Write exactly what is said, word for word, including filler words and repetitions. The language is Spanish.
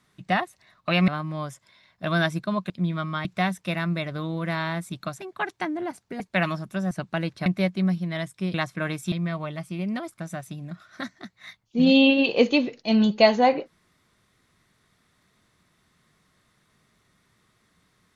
Obviamente vamos, bueno, así como que mi mamá, que eran verduras y cosas, cortando las plantas, pero nosotros a sopa le echamos. Ya te imaginarás que las florecitas y mi abuela así de, no, estás así, ¿no? Sí, es que en mi casa